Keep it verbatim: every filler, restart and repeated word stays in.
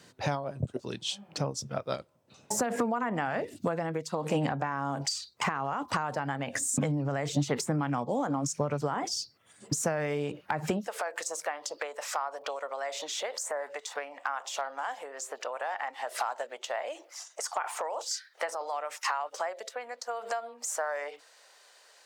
power and privilege. Tell us about that. So from what I know, we're going to be talking about power, power dynamics in relationships in my novel, An Onslaught of Light. So I think the focus is going to be the father-daughter relationship. So between Aunt Sharma, who is the daughter, and her father, Vijay. It's quite fraught. There's a lot of power play between the two of them. So